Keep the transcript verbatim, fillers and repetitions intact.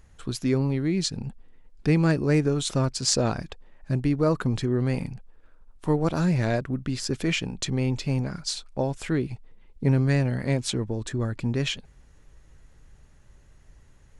was the only reason, they might lay those thoughts aside, and be welcome to remain, for what I had would be sufficient to maintain us, all three, in a manner answerable to our condition.